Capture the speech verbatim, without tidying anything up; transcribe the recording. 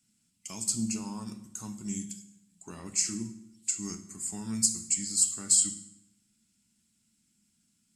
Elton John accompanied Groucho to a performance of Jesus Christ Superstar.